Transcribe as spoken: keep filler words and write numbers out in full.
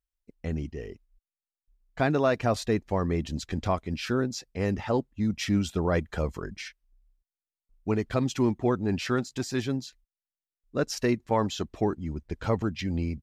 any day. Kind of like how State Farm agents can talk insurance and help you choose the right coverage. When it comes to important insurance decisions, let State Farm support you with the coverage you need